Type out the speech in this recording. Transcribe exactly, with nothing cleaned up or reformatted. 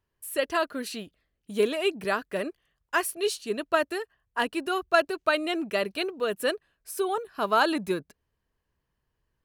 سیٹھاہ خوشی ییٚلہ أکۍ گراكن اسہِ نش ینہٕ پتہٕ اکہ دۄہ پتہٕ پنٛنین گرِكین بٲژن سون حوالہٕ دیُت۔